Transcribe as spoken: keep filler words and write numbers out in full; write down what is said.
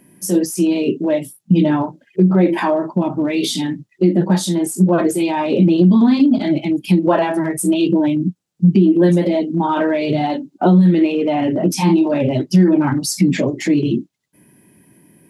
associate with, you know, great power cooperation. The question is, what is A I enabling, and, and can whatever it's enabling be limited, moderated, eliminated, attenuated through an arms control treaty?